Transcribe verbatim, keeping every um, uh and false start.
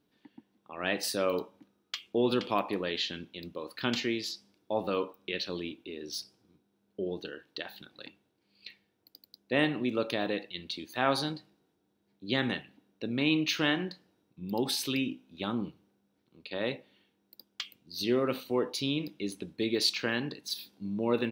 All right, so older population in both countries, although Italy is older, definitely. Then we look at it in two thousand. Yemen, the main trend, mostly young, okay? zero to fourteen is the biggest trend. It's more than